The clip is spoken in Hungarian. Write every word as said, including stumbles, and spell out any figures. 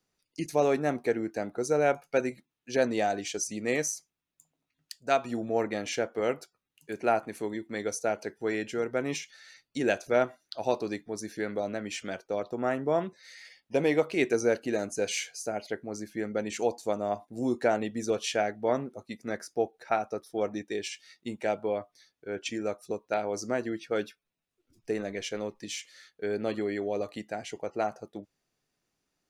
Itt valahogy nem kerültem közelebb, pedig zseniális a színész. W. Morgan Shepard, őt látni fogjuk még a Star Trek Voyager-ben is, illetve a hatodik mozifilmben, a Nem ismert tartományban, de még a kétezer-kilences Star Trek mozifilmben is ott van a vulkáni bizottságban, akiknek Spock hátat fordít, és inkább a csillagflottához megy, úgyhogy ténylegesen ott is nagyon jó alakításokat láthatunk.